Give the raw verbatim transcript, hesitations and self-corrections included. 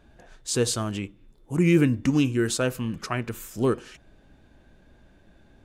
says Sanji. What are you even doing here aside from trying to flirt?